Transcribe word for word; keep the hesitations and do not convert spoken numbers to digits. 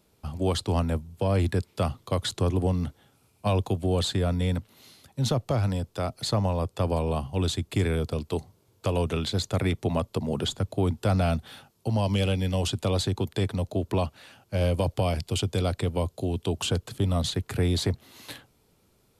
vuosituhannen vaihdetta, kaksituhattaluvun alkuvuosia, niin en saa päähäni, että samalla tavalla olisi kirjoiteltu taloudellisesta riippumattomuudesta kuin tänään. Omaa mieleeni nousi tällaisia kuin teknokupla, vapaaehtoiset eläkevakuutukset, finanssikriisi.